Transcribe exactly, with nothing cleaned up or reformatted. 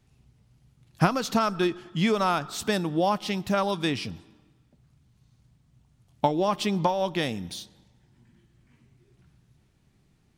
How much time do you and I spend watching television or watching ball games?